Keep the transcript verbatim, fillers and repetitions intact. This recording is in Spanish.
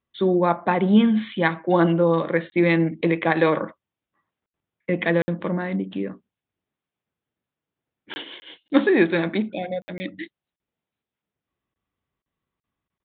su apariencia cuando reciben el calor, el calor en forma de líquido. No sé si es una pista o no también.